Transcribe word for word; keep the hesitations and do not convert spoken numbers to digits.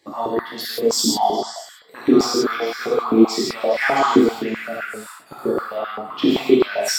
how we can feel small. It was a great for me to be able to capture the thing of a curriculum, which is